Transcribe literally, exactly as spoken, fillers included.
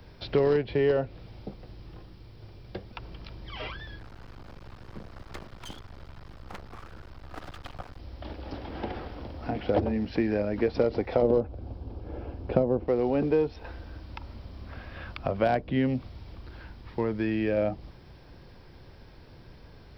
Storage here. Actually, I didn't even see that. I guess that's a cover cover for the windows. A vacuum for the uh,